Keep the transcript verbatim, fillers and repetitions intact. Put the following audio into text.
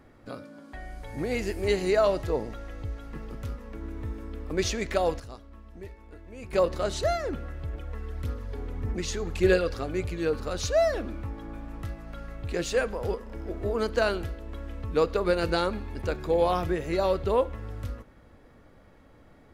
מי, מי יחיה אותו? מישהו יקע אותך. מי, מי יקע אותך? השם. מישהו קילל אותך. מי קילל אותך? השם. כי השם, הוא, הוא נתן לאותו בן אדם את הכוח ויחיה אותו.